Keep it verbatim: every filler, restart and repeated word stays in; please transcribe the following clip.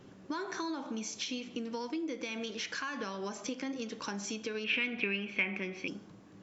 One count of mischief involving the damaged car door was taken into consideration during sentencing.